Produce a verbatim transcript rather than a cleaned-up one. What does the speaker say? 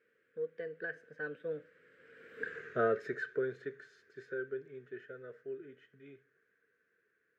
Note ten Plus na Samsung. At six point six seven inches siya na Full H D.